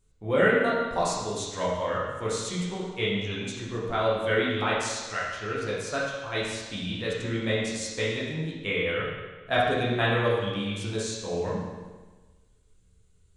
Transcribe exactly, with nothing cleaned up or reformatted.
Were it not possible, Stroker, for suitable engines to propel very light structures at such high speed as to remain suspended in the air, after the manner of leaves in a storm?